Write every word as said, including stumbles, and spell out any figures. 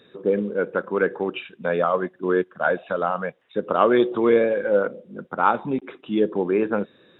potem tako rekoč najavi, kdo je kralj salame. Se pravi, to je praznik, ki je povezan s